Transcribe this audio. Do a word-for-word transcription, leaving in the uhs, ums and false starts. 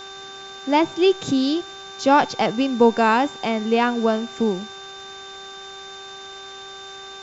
Leslie Kee George Edwin Bogaars and Liang Wenfu